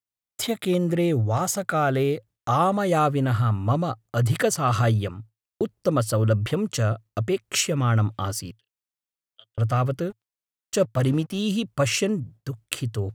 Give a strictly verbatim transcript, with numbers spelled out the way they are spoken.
आतिथ्यकेन्द्रे वासकाले आमयाविनः मम अधिकसाहाय्यम्, उत्तमसौलभ्यं च अपेक्ष्यमाणम् आसीत्, तत्र तावत् च परिमितीः पश्यन् दुःखितोऽपि।